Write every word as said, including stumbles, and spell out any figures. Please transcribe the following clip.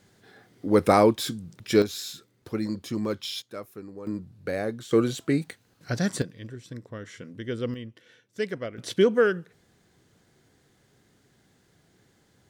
without just putting too much stuff in one bag, so to speak? Uh, that's an interesting question because, I mean, think about it. Spielberg